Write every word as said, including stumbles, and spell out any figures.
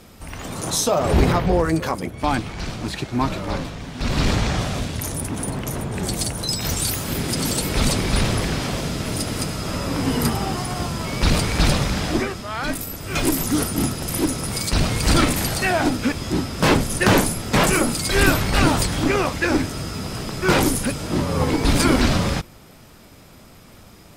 Sir, we have more incoming. Fine. Let's keep them occupied.